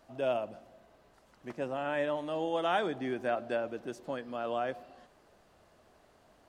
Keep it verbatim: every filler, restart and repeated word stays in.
Dub, because I don't know what I would do without Dub at this point in my life.